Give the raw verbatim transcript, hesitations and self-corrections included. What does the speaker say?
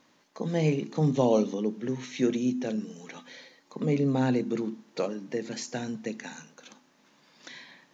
come con volvolo blu fiorita al muro, come il male brutto al devastante cancro.